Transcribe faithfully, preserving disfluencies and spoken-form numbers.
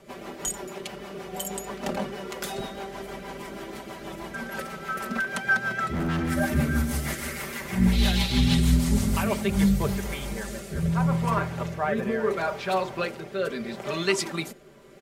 I don't think you're supposed to be here, mister. Have a fun. A private area. More about Charles Blake the Third and his politically